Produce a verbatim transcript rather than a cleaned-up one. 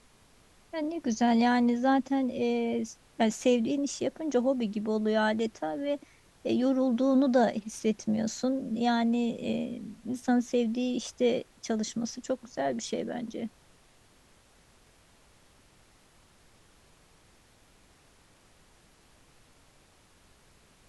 Ya ne güzel yani zaten e, s- yani sevdiğin işi yapınca hobi gibi oluyor adeta ve e, yorulduğunu da hissetmiyorsun. Yani e, insan sevdiği işte çalışması çok güzel bir şey bence.